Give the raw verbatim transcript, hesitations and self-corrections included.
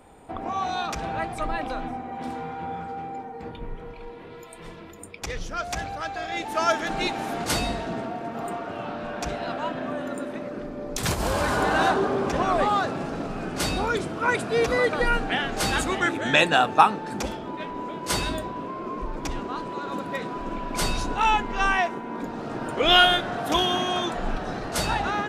Bereit zum Einsatz! Geschossinfanterie zu euren Diensten! Wir erwarten eure Befehle! Ruhig, Männer! Durchbrecht die Linien! Zu Befehl! Männer wanken! Wir erwarten eure Befehle! Angreifen! Rückzug!